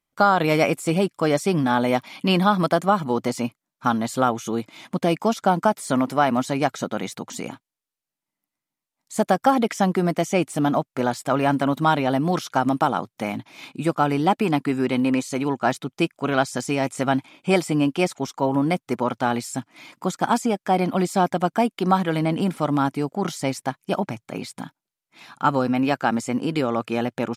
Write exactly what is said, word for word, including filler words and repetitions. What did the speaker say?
Kaaria ja etsi heikkoja signaaleja, niin hahmotat vahvuutesi, Hannes lausui, mutta ei koskaan katsonut vaimonsa jaksotodistuksia. sata kahdeksankymmentäseitsemän oppilasta oli antanut Marjalle murskaavan palautteen, joka oli läpinäkyvyyden nimissä julkaistu Tikkurilassa sijaitsevan Helsingin keskuskoulun nettiportaalissa, koska asiakkaiden oli saatava kaikki mahdollinen informaatio kursseista ja opettajista. Avoimen jakamisen ideologialle perustui